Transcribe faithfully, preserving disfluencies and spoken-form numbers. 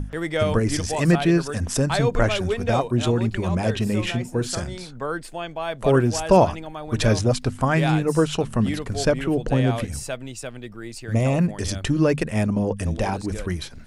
Here we go. Embraces images and sense impressions without resorting to imagination or sense. Birds flying by, for it is thought which has thus defined the universal from its conceptual point of view. Man is a two-legged animal endowed with reason.